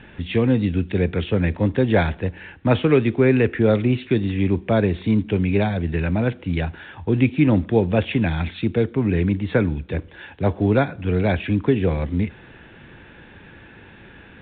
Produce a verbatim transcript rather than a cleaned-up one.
di tutte le persone contagiate, ma solo di quelle più a rischio di sviluppare sintomi gravi della malattia o di chi non può vaccinarsi per problemi di salute. La cura durerà cinque giorni.